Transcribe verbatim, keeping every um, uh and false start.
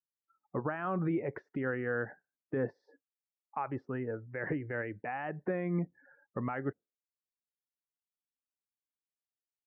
Around the exterior, this obviously a very, very bad thing for migratory.